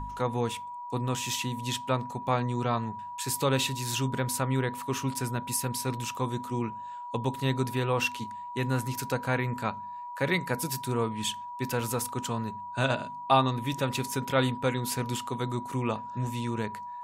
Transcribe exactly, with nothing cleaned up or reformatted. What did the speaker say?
Ciekawość. Podnosisz się i widzisz plan kopalni uranu. Przy stole siedzi z żubrem Samiurek w koszulce z napisem Serduszkowy Król. Obok niego dwie lożki. Jedna z nich to ta Karynka. Karynka, co ty tu robisz? Pytasz zaskoczony. He, Anon, witam cię w centrali Imperium Serduszkowego Króla, mówi Jurek.